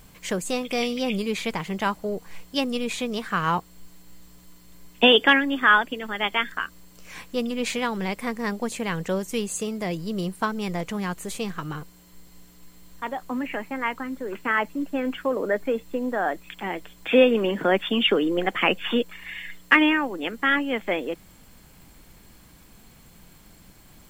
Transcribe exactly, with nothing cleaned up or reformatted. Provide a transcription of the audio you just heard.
首先跟燕妮律师打声招呼。燕妮律师你好。哎，高荣你好，听众朋友大家好。燕妮律师，让我们来看看过去两周最新的移民方面的重要资讯好吗？好的，我们首先来关注一下今天出炉的最新的呃职业移民和亲属移民的排期。二零二五年八月份也